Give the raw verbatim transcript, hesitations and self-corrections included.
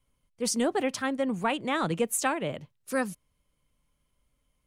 There's no better time than right now to get started. For a